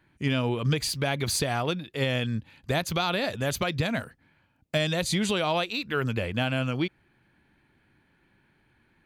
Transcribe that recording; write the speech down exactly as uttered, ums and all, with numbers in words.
you know, a mixed bag of salad, and that's about it. That's my dinner. And that's usually all I eat during the day. No, no, no. We